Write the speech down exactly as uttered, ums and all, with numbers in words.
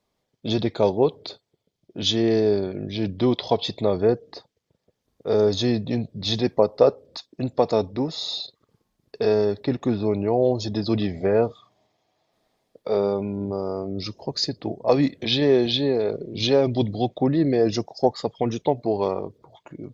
J'ai des carottes, j'ai j'ai deux ou trois petites navettes, euh, j'ai une- j'ai des patates, une patate douce, euh, quelques oignons, j'ai des olives verts. Euh, euh, je crois que c'est tout. Ah oui, j'ai j'ai euh, j'ai un bout de brocoli, mais je crois que ça prend du temps pour euh, pour que